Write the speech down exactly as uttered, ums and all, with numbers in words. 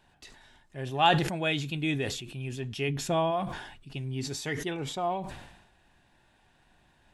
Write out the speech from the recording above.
There's a lot of different ways you can do this. You can use a jigsaw. You can use a circular saw.